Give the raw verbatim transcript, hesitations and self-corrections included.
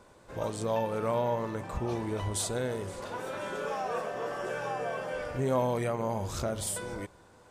با زائران کوی حسین می آیم آخر سوی